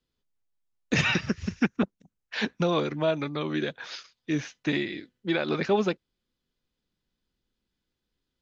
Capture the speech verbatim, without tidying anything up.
No, hermano, no, mira. Este, mira, lo dejamos aquí.